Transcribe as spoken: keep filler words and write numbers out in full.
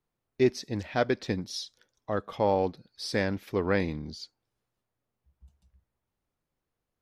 Its inhabitants are called "Sanflorains".